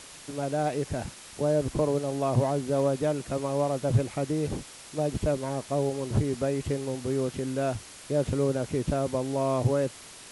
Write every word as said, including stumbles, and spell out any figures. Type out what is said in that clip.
الملائكة ويذكرون الله عز وجل كما ورد في الحديث: ما اجتمع قوم في بيت من بيوت الله يتلون كتاب الله